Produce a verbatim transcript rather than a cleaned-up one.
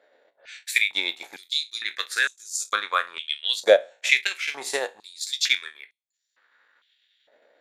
Среди этих людей были пациенты с заболеваниями мозга, считавшимися неизлечимыми.